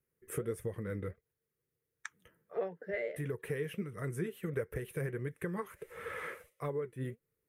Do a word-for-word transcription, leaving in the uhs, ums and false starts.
für das Wochenende. Okay. Die Location an sich und der Pächter hätte mitgemacht, aber die